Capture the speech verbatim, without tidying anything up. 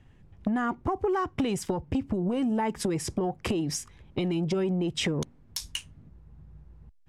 na popular place for people wey like to explore caves and enjoy nature.